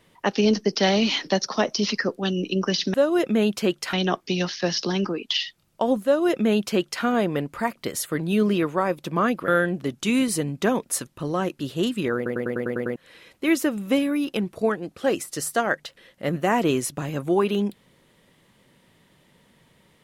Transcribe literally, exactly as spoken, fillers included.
At the end of the day, that's quite difficult when English Though it may take time, may not be your first language. Although it may take time and practice for newly arrived migrants to learn the do's and don'ts of polite behavior, there's a very important place to start, and that is by avoiding